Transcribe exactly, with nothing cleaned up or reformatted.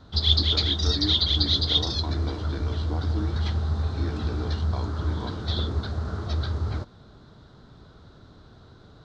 Su territorio limitaba con los de los bártulos y el de los autrigones.